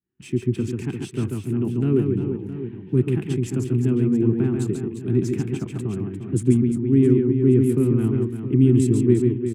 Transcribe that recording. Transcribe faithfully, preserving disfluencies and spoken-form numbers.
Should we just catch stuff and not know it more? We're catching stuff and knowing all about it, and it's catch-up time as we re reaffirm our immunity or re